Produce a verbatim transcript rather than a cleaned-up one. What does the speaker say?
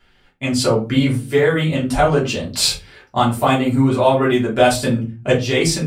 And so be very intelligent on finding who is already the best in adjacent